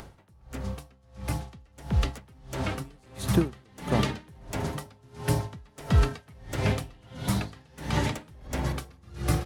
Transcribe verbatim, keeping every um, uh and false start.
Stu.